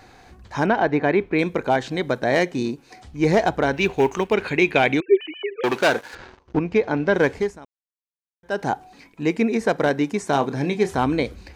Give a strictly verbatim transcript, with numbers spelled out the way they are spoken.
थाना अधिकारी प्रेम प्रकाश ने बताया कि यह अपराधी होटलों पर खड़ी गाड़ियों के शीशे तोड़कर उनके अंदर रखे सामान था, लेकिन इस अपराधी की सावधानी के सामने